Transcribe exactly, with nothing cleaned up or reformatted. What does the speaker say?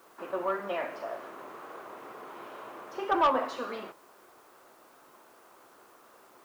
the word narrative. Take a moment to read